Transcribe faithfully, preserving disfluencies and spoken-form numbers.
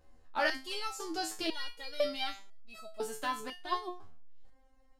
Ahora aquí el asunto es que la academia dijo, pues estás vetado.